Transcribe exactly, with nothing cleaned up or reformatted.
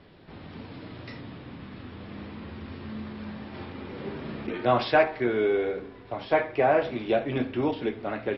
Dans chaque, euh, dans chaque cage, il y a une tour sur les, dans laquelle